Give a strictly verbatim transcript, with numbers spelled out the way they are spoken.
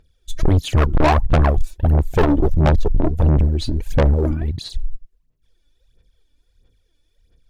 Streets are blocked off and are filled with multiple vendors and fair rides.